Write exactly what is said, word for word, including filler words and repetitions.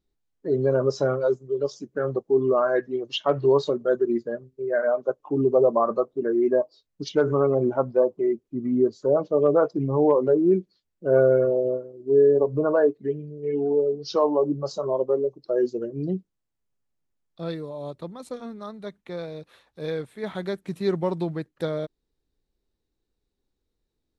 ان انا مثلا ازنق نفسي الكلام ده كله عادي، مفيش حد وصل بدري فاهمني، يعني عندك كله بدأ بعربات قليله، مش لازم انا اللي هبدأ ك- كبير فاهم، فبدأت ان هو قليل. آه وربنا بقى يكرمني و- وان شاء الله اجيب مثلا العربيه اللي أنا كنت عايزها فاهمني. ايوه اه. طب مثلا عندك آه، آه، في حاجات كتير برضو بت